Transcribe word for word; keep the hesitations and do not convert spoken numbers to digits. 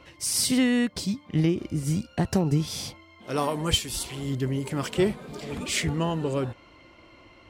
ceux qui les y attendaient. Alors moi je suis Dominique Marquet, je suis membre